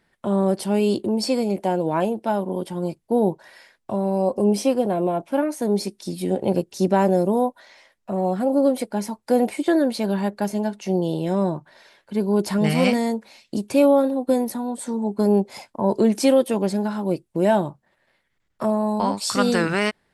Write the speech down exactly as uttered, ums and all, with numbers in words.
어, 저희 음식은 일단 와인바로 정했고, 어, 음식은 아마 프랑스 음식 기준, 그러니까 기반으로, 어, 한국 음식과 섞은 퓨전 음식을 할까 생각 중이에요. 그리고 네. 장소는 이태원 혹은 성수 혹은, 어, 을지로 쪽을 생각하고 있고요. 어, 어, 그런데 혹시, 왜?